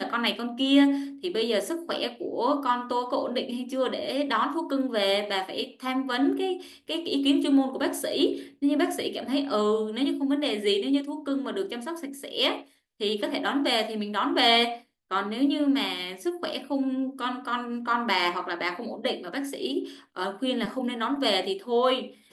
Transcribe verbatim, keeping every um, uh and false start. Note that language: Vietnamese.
con này con kia, thì bây giờ sức khỏe của con tôi có ổn định hay chưa để đón thú cưng về, bà phải tham vấn cái cái, cái ý kiến chuyên môn của bác sĩ. Nếu như bác sĩ cảm thấy ừ nếu như không vấn đề gì, nếu như thú cưng mà được chăm sóc sạch sẽ thì có thể đón về thì mình đón về. Còn nếu như mà sức khỏe không con con con bà hoặc là bà không ổn định mà bác sĩ uh, khuyên là không nên đón về thì thôi.